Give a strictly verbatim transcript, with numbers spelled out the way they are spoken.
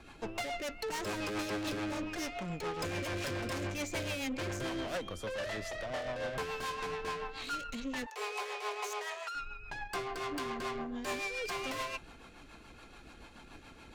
クーポンがあるので合計せんえんです。はい、ごちそうさまでした。はい、ありがとうございました。